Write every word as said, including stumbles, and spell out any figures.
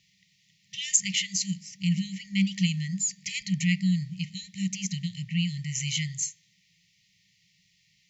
Class action suits involving many claimants tend to drag on if all parties do not agree on decisions.